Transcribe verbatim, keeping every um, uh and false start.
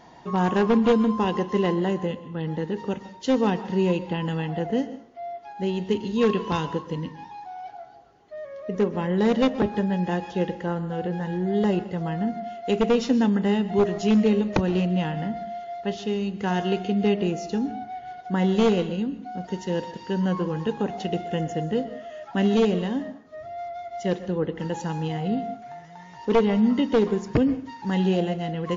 വറവിൻ്റെ ഒന്നും പാകത്തിലല്ല ഇത് വേണ്ടത്, കുറച്ച് വാട്ടറി ആയിട്ടാണ് വേണ്ടത്. ഇത് ഈ ഒരു പാകത്തിന്. ഇത് വളരെ പെട്ടെന്ന് ഉണ്ടാക്കിയെടുക്കാവുന്ന ഒരു നല്ല ഐറ്റമാണ്. ഏകദേശം നമ്മുടെ ബുർജീൻ്റെ എല്ലാം പോലെ തന്നെയാണ്, പക്ഷേ ഗാർലിക്കിൻ്റെ ടേസ്റ്റും മല്ലിയിലയും ഒക്കെ ചേർക്കുന്നത് കൊണ്ട് കുറച്ച് ഡിഫറൻസ് ഉണ്ട്. മല്ലിയില ചേർത്ത് കൊടുക്കേണ്ട സമയമായി. ഒരു രണ്ട് ടേബിൾ സ്പൂൺ മല്ലിയില ഞാനിവിടെ